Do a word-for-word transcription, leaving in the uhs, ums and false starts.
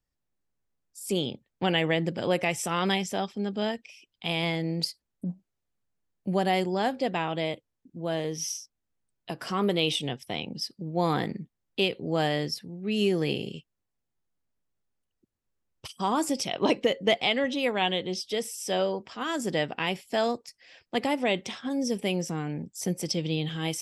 seen when I read the book. Like I saw myself in the book, and what I loved about it was a combination of things. One, it was really positive. Like the, the energy around it is just so positive. I felt like I've read tons of things on sensitivity and high